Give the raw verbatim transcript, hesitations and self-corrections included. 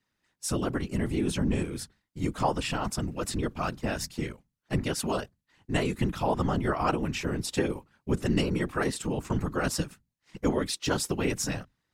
Celebrity interviews or news, you call the shots on what's in your podcast queue. And guess what? Now you can call them on your auto insurance too with the Name Your Price tool from Progressive. It works just the way it sounds.